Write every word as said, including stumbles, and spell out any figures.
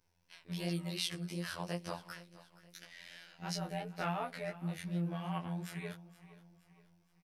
Wie erinnerst du dich an den Tag? Also an diesem Tag hat mich mein Mann am frühen